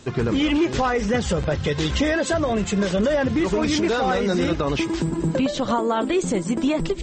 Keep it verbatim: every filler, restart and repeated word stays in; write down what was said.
iyirmi faizdən söhbət gedir ki, elə sən onun içindəsən də, yəni biz o iyirmi faizi... Bir çox hallarda isə ziddiyyətli